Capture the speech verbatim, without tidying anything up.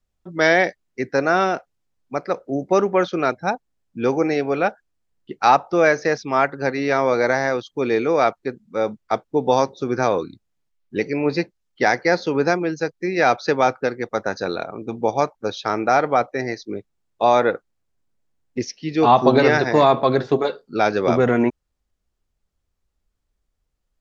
मैं इतना मतलब ऊपर ऊपर सुना था। लोगों ने ये बोला कि आप तो ऐसे स्मार्ट घड़ी या वगैरह है उसको ले लो, आपके अ, आपको बहुत सुविधा होगी। लेकिन मुझे क्या क्या सुविधा मिल सकती है ये आपसे बात करके पता चला। तो बहुत शानदार बातें हैं इसमें, और इसकी जो आप अगर खूबियां देखो, हैं आप अगर सुबह सुबह लाजवाब। रनिंग